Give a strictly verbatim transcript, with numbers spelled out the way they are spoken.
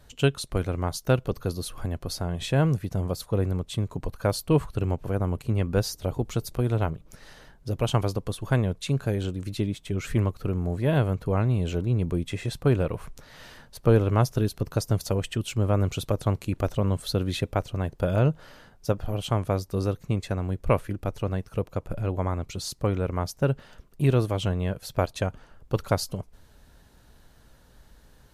Spoilermaster, podcast do słuchania po seansie. Witam Was w kolejnym odcinku podcastu, w którym opowiadam o kinie bez strachu przed spoilerami. Zapraszam Was do posłuchania odcinka, jeżeli widzieliście już film, o którym mówię, ewentualnie jeżeli nie boicie się spoilerów. Spoilermaster jest podcastem w całości utrzymywanym przez patronki i patronów w serwisie patronite kropka p l. Zapraszam Was do zerknięcia na mój profil patronite kropka p l łamane przez Spoilermaster i rozważenie wsparcia podcastu.